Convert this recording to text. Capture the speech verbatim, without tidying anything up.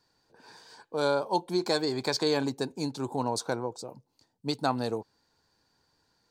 Och vilka är vi? Vi kanske ska ge en liten introduktion av oss själva också. Mitt namn är Robert.